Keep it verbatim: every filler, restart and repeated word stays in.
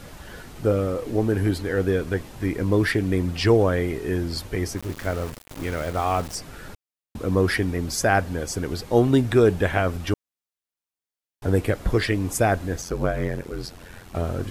the woman who's or the, the the emotion named joy is basically kind of, you know, at odds. Emotion named sadness, and it was only good to have joy. And they kept pushing sadness away, and it was uh,